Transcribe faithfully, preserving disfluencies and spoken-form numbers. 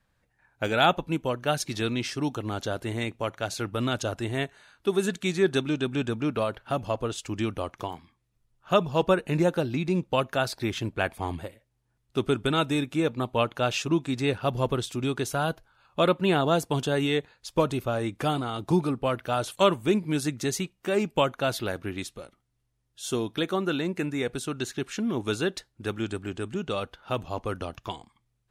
अगर आप अपनी पॉडकास्ट की जर्नी शुरू करना चाहते हैं, एक पॉडकास्टर बनना चाहते हैं, तो विजिट कीजिए W W W dot hub hopper studio dot com. Hub hopper India का लीडिंग पॉडकास्ट क्रिएशन प्लेटफॉर्म है। तो फिर बिना देर किए अपना पॉडकास्ट शुरू कीजिए हब हॉपर स्टूडियो के साथ और अपनी आवाज पहुंचाइए स्पॉटिफाई, गाना, गूगल पॉडकास्ट और विंक म्यूजिक जैसी कई पॉडकास्ट लाइब्रेरीज पर। So click on the link in the episode description और visit W W W dot hub hopper dot com.